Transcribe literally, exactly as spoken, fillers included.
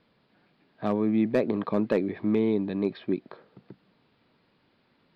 I will be back in contact with May in the next week.